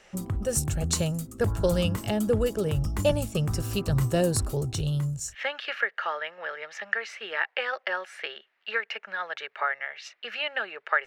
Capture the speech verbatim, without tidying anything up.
The stretching, the pulling, and the wiggling, anything to fit on those cool jeans. Thank you for calling Williams and Garcia, L L C, your technology partners. If you know your party